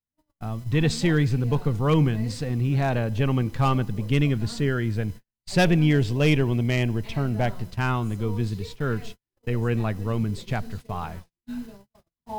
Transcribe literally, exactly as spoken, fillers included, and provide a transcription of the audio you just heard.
uh, did a series in the book of Romans, and he had a gentleman come at the beginning of the series, and seven years later, when the man returned back to town to go visit his church, they were in like Romans chapter five.